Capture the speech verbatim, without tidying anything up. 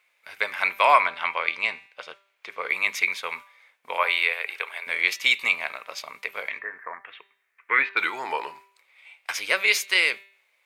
vem han var, men han var ingen, alltså det var ju ingenting som var i, i de här nöjestidningarna eller sånt. Det var ju inte en sån person. Vad visste du om honom? Alltså jag visste